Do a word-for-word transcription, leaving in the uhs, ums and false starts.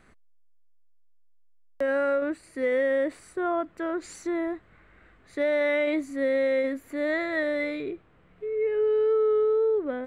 六四四都是谁谁谁。